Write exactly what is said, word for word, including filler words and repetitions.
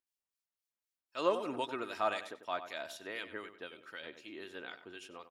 Hello and welcome to the How to Exit podcast. Today I'm here with Devin Craig. He is an acquisition